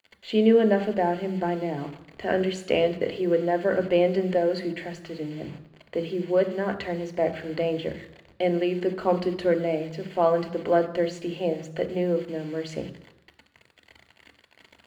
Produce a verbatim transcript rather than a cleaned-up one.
She knew enough about him by now to understand that he would never abandon those who trusted in him, that he would not turn his back from danger, and leave the Comte de Tournay to fall into the bloodthirsty hands that knew of no mercy.